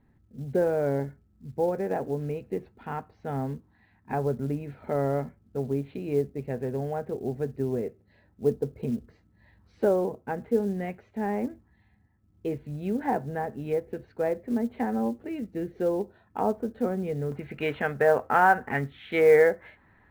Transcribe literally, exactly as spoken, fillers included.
the border that will make this pop some, I would leave her the way she is because I don't want to overdo it with the pinks. So until next time, if you have not yet subscribed to my channel, please do so. Also turn your notification bell on and share